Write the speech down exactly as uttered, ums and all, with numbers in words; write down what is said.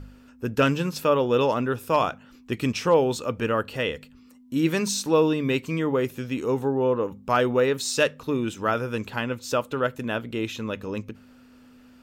The dungeons felt a little underthought, the controls a bit archaic. Even slowly making your way through the overworld of, by way of set clues rather than kind of self-directed navigation like a Link Between